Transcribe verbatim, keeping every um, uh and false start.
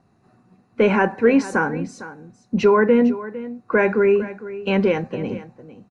They had three sons, Jordan, Gregory, and Anthony.